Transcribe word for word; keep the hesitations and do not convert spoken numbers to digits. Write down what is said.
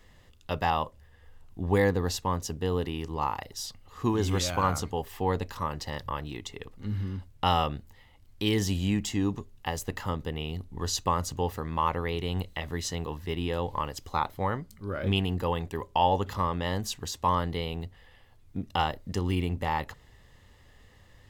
about where the responsibility lies. Who is yeah. responsible for the content on YouTube? Mm-hmm. Um, is YouTube, as the company, responsible for moderating every single video on its platform? Right. Meaning going through all the comments, responding, uh, deleting bad.